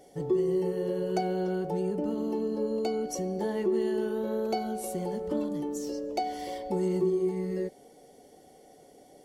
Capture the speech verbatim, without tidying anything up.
I build me a boat and I will sail upon it with you.